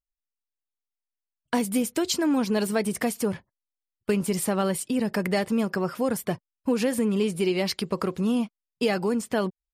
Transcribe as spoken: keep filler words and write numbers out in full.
«А здесь точно можно разводить костер?» — поинтересовалась Ира, когда от мелкого хвороста уже занялись деревяшки покрупнее, и огонь стал